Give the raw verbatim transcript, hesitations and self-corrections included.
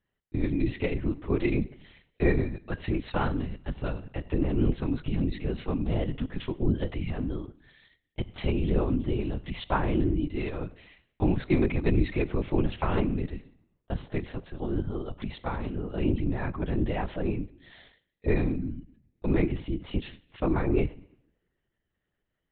nysgerrighed på det, ikke? Øh, og tilsvarende, altså at den anden så måske har nysgerrighed for, hvad er det, du kan få ud af det her med at tale om det, eller blive spejlet i det, og, og måske man kan være nysgerrig på at få en erfaring med det, og stille sig til rådighed og blive spejlet, og egentlig mærke, hvordan det er for en. Øh, og man kan sige tit for mange